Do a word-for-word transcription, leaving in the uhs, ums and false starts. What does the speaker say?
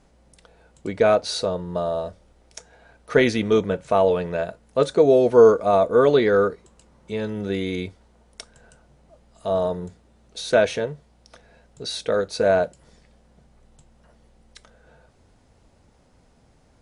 we got some uh, crazy movement following that. Let's go over uh, earlier in the um, session. This starts at